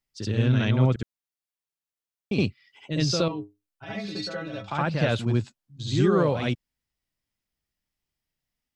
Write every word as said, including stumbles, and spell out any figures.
and I know what they're doing. And so I actually started that podcast with zero idea